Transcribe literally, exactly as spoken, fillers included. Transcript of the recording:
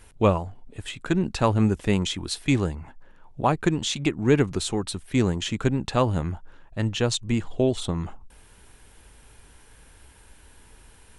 Well, if she couldn't tell him the thing she was feeling, why couldn't she get rid of the sorts of feelings she couldn't tell him and just be wholesome?